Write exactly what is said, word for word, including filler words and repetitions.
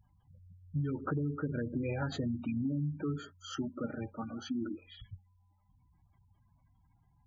Yo creo que refleja sentimientos súper reconocibles.